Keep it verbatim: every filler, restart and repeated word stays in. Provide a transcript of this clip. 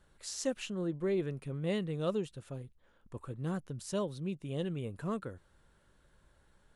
exceptionally brave in commanding others to fight, but could not themselves meet the enemy and conquer.